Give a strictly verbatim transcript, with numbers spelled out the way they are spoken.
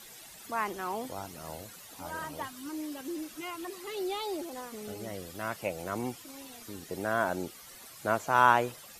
หวานเอาหวานเอาหวานดำมันแบบแม่มันให้ใหญ่ขนาดให้ใหญ่หน้าแข็งน้ำเป็นหน้าอันหน้าทราย